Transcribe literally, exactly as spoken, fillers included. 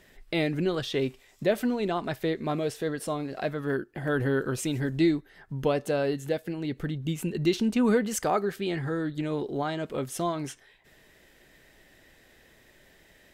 And Vanilla Shake, definitely not my favorite, my most favorite song that I've ever heard her or seen her do, but uh, it's definitely a pretty decent addition to her discography and her, you know, lineup of songs.